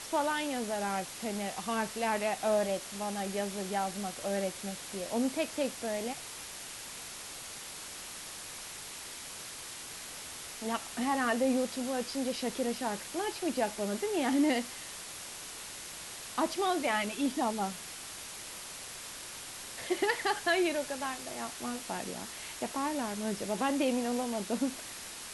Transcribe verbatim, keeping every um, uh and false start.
falan yazar artık, hani harfleri öğret bana, yazı yazmak öğretmek diye. Onu tek tek böyle ya, herhalde YouTube'u açınca Shakira şarkısını açmayacak bana, değil mi yani? Açmaz yani inşallah. Hayır, o kadar da yapmazlar ya. Yaparlar mı acaba? Ben de emin olamadım.